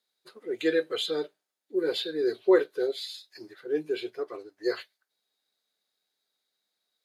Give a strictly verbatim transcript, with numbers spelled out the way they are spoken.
Requieren pasar una serie de puertas en diferentes etapas del viaje.